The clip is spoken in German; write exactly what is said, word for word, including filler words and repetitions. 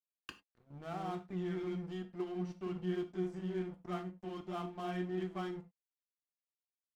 Nach ihrem Diplom studierte sie in Frankfurt am Main Evangel